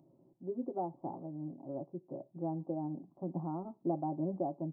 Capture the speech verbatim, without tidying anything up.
විවිධ භාෂාවලින් රචිත ග්‍රන්ථයන් සඳහා ලබා දෙන ජාත්‍යන්තර